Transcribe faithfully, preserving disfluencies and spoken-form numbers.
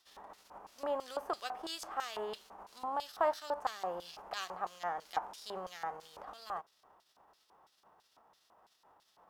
มินรู้สึกว่าพี่ชัยไม่ค่อยเข้าใจการทำงานกับทีมงานนี้เท่าไหร่